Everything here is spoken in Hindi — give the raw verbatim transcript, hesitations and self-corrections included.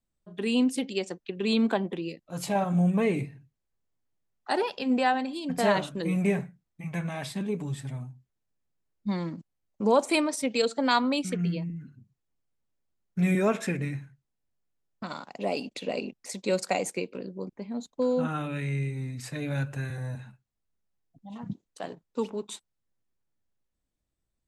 ड्रीम सिटी है, सबकी ड्रीम कंट्री है। अच्छा, मुंबई। अरे इंडिया में नहीं, अच्छा, इंटरनेशनल। इंडिया। इंटरनेशनल ही पूछ रहा हूँ। हम्म बहुत फेमस सिटी है, उसका नाम में ही सिटी है। हम्म, न्यूयॉर्क सिटी। हाँ right right, city of sky scrapers बोलते हैं उसको। हाँ भाई, सही बात है। है ना। चल तू पूछ।